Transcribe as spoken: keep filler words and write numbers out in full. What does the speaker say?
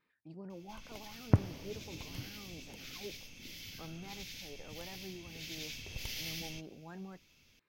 You want to walk around in the beautiful grounds and hike or meditate or whatever you want to do. And then we'll meet one more